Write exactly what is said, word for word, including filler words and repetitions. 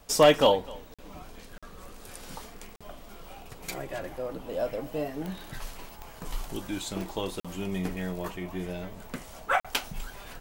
Cycle. I gotta go to the other bin. We'll do some close-up zooming here while you do that.